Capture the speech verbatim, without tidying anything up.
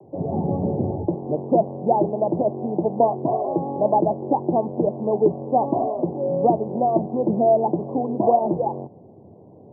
My chest right, man, I press people back. Nobody shot come face, no with shot. Brothers now I'm good hair like a coolie boy.